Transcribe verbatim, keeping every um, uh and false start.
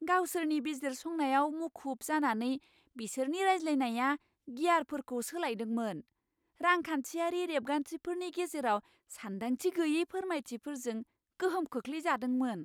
गावसोरनि बिजिरसंनायाव मुखुब जानानै बिसोरनि रायज्लायनाया गियारफोरखौ सोलायदोंमोन, रांखान्थियारि रेबगान्थिफोरनि गेजेराव सानदांथि गैयै फोरमायथिफोरजों गोहोम खोख्लैजादोंमोन।